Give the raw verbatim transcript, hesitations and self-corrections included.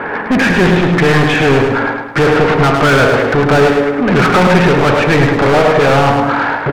I trzydzieści pięć pieców na pelet. Tutaj już kończy się właściwie instalacja